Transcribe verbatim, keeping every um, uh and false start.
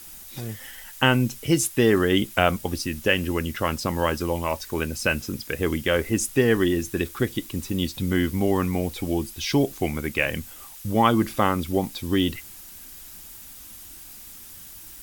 Mm. And his theory, um, obviously the danger when you try and summarise a long article in a sentence, but here we go. His theory is that if cricket continues to move more and more towards the short form of the game, why would fans want to read